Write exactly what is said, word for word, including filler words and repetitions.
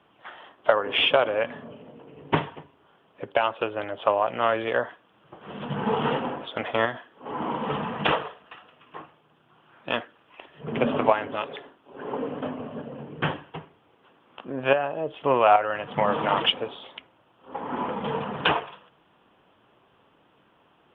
If I were to shut it, it bounces and it's a lot noisier. This one here. Yeah, guess the volume's not. That's a little louder and it's more obnoxious.